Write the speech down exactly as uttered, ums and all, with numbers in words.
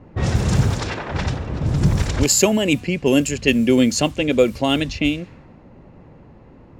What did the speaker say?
With so many people interested in doing something about climate change,